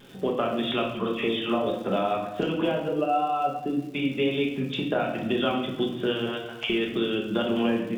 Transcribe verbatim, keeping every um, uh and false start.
potabil și la proces și la ostrac. Se lucrează la tâmpii de electricitate. Deja am început să fie, dar nu mai